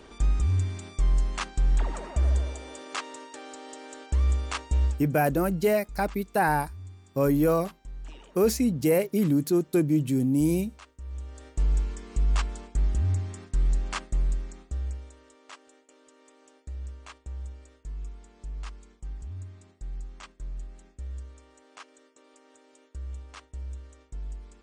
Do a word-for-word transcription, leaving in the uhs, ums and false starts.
Ìbàdàn jẹ́ kápítà Ọ̀yọ́, ó sì jẹ́ ìlú tó tóbi jù ní